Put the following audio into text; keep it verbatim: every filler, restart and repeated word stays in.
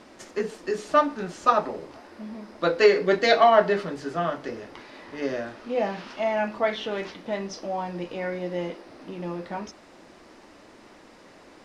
it's it's something subtle, mm-hmm. but there but there are differences, aren't there? Yeah. Yeah, and I'm quite sure it depends on the area that you know it comes.